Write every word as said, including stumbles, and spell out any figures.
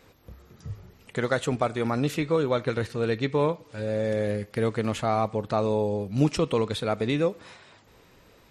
Creo que ha hecho un partido magnífico, igual que el resto del equipo. Eh, creo que nos ha aportado mucho todo lo que se le ha pedido.